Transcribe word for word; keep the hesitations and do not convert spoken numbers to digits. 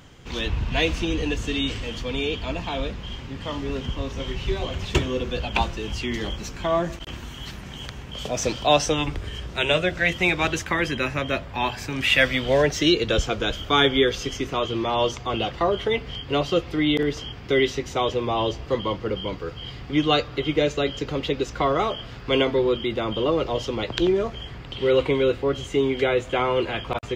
With nineteen in the city and twenty-eight on the highway. You come really close over here. I'd like to show you a little bit about the interior of this car. Awesome, awesome. Another great thing about this car is it does have that awesome Chevy warranty. It does have that five year, sixty thousand miles on that powertrain, and also three years, thirty-six thousand miles from bumper to bumper. If you'd like, if you guys like to come check this car out, my number would be down below, and also my email. We're looking really forward to seeing you guys down at Classic